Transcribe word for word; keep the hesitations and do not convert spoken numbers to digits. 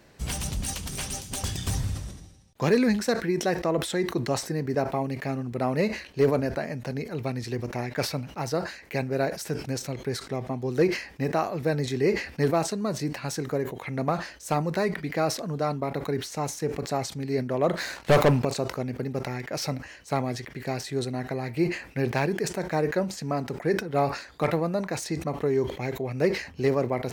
घरेलु हिंसा पीडितलाई तलब सहितको दस दिने बिदा पाउने कानुन बनाउने लेबर नेता एन्थनी अल्बानिजीले बताएका छन्। आज क्यानबेरा स्थित नेशनल प्रेस क्लबमा बोल्दै नेता अल्बानिजीले निर्वाचनमा जित हासिल गरेको खण्डमा सामुदायिक विकास अनुदानबाट करिब सात सय पचास मिलियन डलर रकम बचत गर्ने पनि बताएका छन्। सामाजिक विकास योजनाका लागि निर्धारित यस्ता कार्यक्रम सीमान्तकृत र गठबन्धनका सिटमा प्रयोग भएको भन्दै लेबरबाट